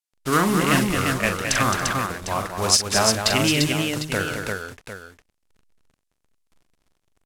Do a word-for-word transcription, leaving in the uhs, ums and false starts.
The Roman emperor at the time was Valentinian the Third.